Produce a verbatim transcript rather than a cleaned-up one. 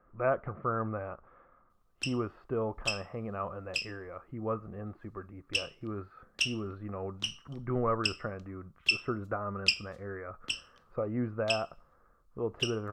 that confirmed that he was still kind of hanging out in that area. He wasn't in super deep yet. He was, he was, you know, doing whatever he was trying to do, assert his dominance in that area. So I used that little tidbit of